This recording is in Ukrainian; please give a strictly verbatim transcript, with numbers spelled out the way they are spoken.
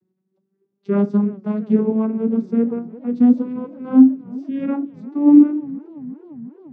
Часом так його варто до себе, а часом одна сіра стума.